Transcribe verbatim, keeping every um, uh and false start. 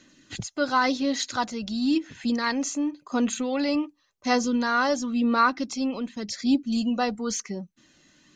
Geschäftsbereiche Strategie, Finanzen, Controlling, Personal sowie Marketing und Vertrieb liegen bei Buske.